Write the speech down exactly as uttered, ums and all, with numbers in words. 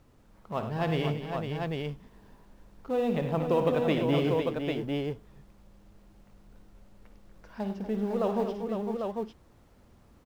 ก่อนหน้านี้ก่อนหน้านี้ก็ยังเห็นทำตัวปกติดีปกติดีใครจะไปรู้เราเขาคิดเราเราเขาคิด